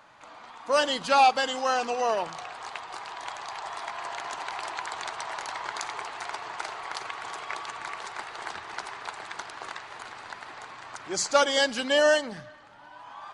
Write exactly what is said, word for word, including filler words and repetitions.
for any job anywhere in the world. You study engineering,